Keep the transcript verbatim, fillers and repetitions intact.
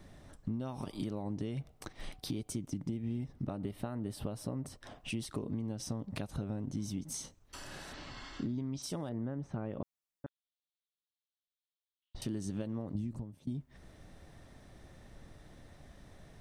nord-irlandais qui était du début bah, des fins des soixante jusqu'au dix-neuf cent quatre-vingt-dix-huit. L'émission elle-même s'arrête sur les événements du conflit.